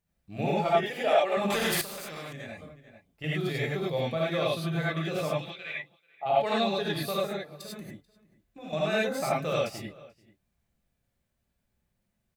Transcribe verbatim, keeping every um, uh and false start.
ମୁଁ ଭାବିଥିଲି ଆପଣ ମୋତେ ବିଶ୍ୱାସ କରନ୍ତି ନାହିଁ, କିନ୍ତୁ ଯେହେତୁ କମ୍ପାନୀର ଅସୁବିଧାଗୁଡ଼ିକ ସମ୍ପର୍କରେ ଆପଣ ମୋତେ ବିଶ୍ୱାସ କରିଛନ୍ତି, ମୋ ମନ ଏବେ ଶାନ୍ତ ଅଛି।